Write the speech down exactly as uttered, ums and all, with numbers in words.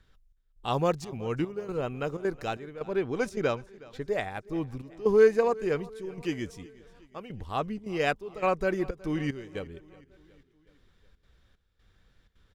আমার যে মডিউলার রান্নাঘরের কাজের ব্যাপারে বলেছিলাম সেটা এত দ্রুত হয়ে যাওয়াতে আমি চমকে গেছি! আমি ভাবিনি এত তাড়াতাড়ি এটা তৈরি হয়ে যাবে।